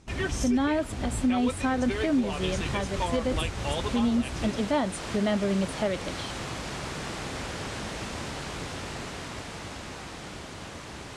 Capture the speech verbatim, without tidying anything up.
The Niles S N A Silent Film Museum has exhibits, screenings and events remembering its heritage.